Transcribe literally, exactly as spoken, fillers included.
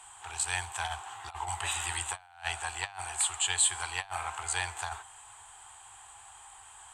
rappresenta la competitività italiana, il successo italiano, rappresenta